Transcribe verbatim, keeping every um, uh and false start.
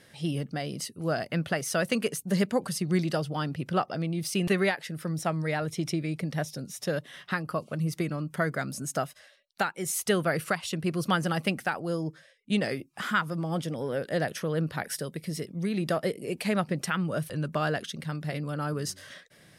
he had made were in place. So I think it's the hypocrisy really does wind people up. I mean, you've seen the reaction from some reality T V contestants to Hancock when he's been on programmes and stuff. That is still very fresh in people's minds. And I think that will, you know, have a marginal electoral impact still, because it really does. It, it came up in Tamworth in the by-election campaign when I was